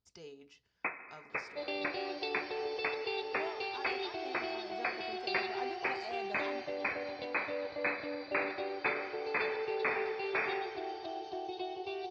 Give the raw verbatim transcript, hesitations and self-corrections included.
stage of the story. Well, I, I can, uh, Angelica, I do want to add that